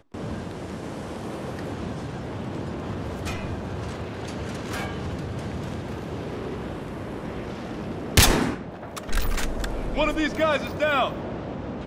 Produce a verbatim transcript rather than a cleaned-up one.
One of these guys is down!